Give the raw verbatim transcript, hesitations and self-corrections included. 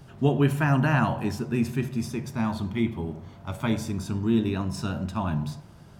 What we've found out is that these fifty-six thousand people are facing some really uncertain times.